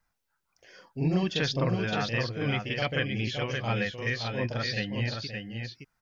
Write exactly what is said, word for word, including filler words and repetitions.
Un nou gestor de dades que unifica permisos, paletes, contrasenyes i